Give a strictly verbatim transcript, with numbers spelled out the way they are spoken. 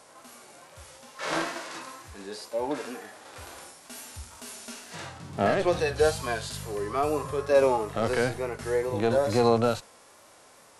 And just throw it in there. All right. That's what that dust mask is for. You might want to put that on, because okay. This is going to create a little get, dust. Get a little dust.